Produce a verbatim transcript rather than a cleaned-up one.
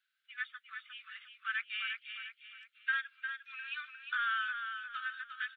diversos dispositivos para que dar una unión a todas las